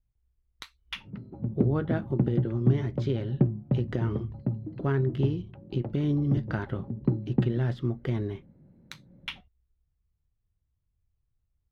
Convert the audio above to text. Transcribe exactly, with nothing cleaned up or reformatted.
Woda obedo me acel i gang kwangi i piny me kato i kilac mukene.